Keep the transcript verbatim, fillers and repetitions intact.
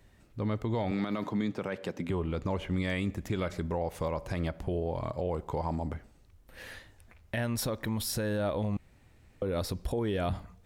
De är på gång, men de kommer inte räcka till guldet. Norrköping är inte tillräckligt bra för att hänga på A I K och Hammarby. En sak jag måste säga om alltså Poja,